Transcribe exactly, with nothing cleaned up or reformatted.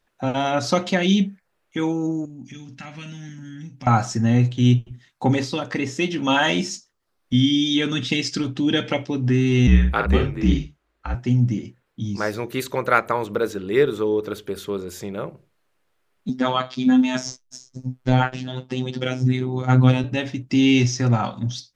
Ah, só que aí eu, eu tava num, num impasse, né? Que começou a crescer demais e eu não tinha estrutura para poder Atender. manter, atender Mas isso. não quis contratar uns brasileiros ou outras pessoas assim, não? Então, aqui na minha cidade não tem muito brasileiro. Agora deve ter, sei lá, uns